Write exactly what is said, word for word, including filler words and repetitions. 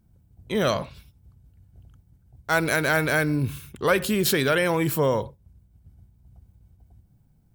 you know, and and and and like he said, that ain't only for